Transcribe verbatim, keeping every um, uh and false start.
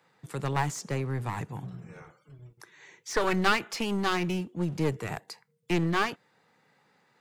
for the Last Day Revival. Yeah. So in nineteen ninety, we did that. In nineteen